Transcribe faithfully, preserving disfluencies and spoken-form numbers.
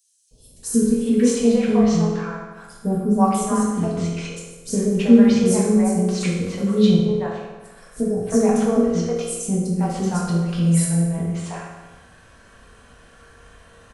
Seated for some time, walking on empty feet, traversing random streets and reaching nothing, forgetful of his fatigue, as is often the case when a man is sad.